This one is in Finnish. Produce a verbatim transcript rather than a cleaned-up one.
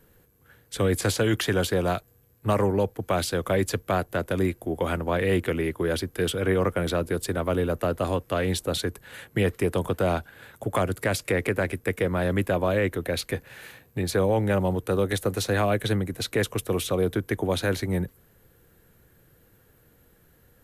Se on itse asiassa yksilö siellä narun loppupäässä, joka itse päättää, että liikkuuko hän vai eikö liiku. Ja sitten jos eri organisaatiot siinä välillä tai tahot tai instanssit miettii, että onko tämä, kuka nyt käskee ketäkin tekemään ja mitä vai eikö käske, niin se on ongelma. Mutta oikeastaan tässä ihan aikaisemminkin tässä keskustelussa oli jo Tytti kuvasi Helsingin